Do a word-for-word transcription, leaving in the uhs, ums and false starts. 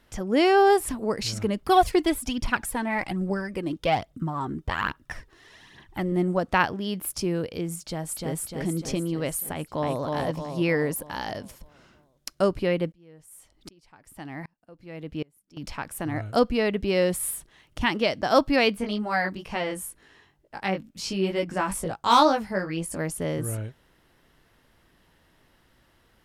to lose. We're, she's yeah. going to go through this detox center and we're going to get mom back. And then what that leads to is just, just, just continuous just, just, cycle cycle of years of opioid abuse, detox center, opioid abuse, detox center, right. opioid abuse. Can't get the opioids anymore because I she had exhausted all of her resources. Right.